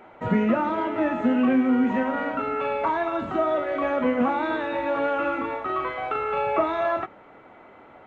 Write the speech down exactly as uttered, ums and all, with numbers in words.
Beyond this illusion, I was soaring ever higher.